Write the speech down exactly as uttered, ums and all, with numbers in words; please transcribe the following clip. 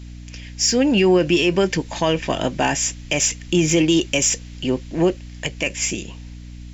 Soon you will be able to call for a bus as easily as you would a taxi.